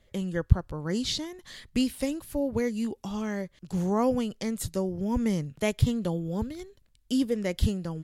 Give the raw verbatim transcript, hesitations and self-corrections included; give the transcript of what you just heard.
in your preparation. Be thankful where you are growing into the woman, that kingdom woman, even that kingdom